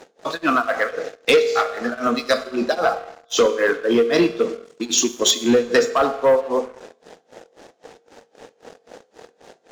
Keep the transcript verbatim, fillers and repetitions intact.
No tenía nada que ver. Esta primera noticia publicada sobre el rey emérito y sus posibles desfalcos